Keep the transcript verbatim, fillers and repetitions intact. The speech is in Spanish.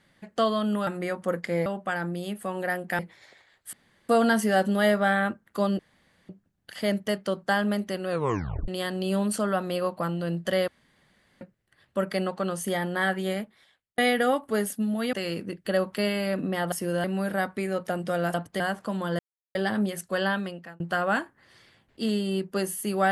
todo nuevo cambio porque para mí fue un gran cambio. Fue una ciudad nueva, con gente totalmente nueva. No tenía ni un solo amigo cuando entré porque no conocía a nadie, pero pues muy eh, creo que me adapté a la ciudad muy rápido, tanto a la adaptabilidad como a la escuela. Mi escuela me encantaba y pues igual